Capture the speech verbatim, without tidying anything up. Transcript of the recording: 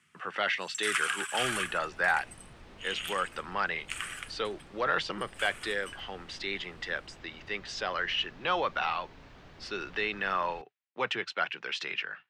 a professional stager who only does that is worth the money. So what are some effective home staging tips that you think sellers should know about so that they know what to expect of their stager?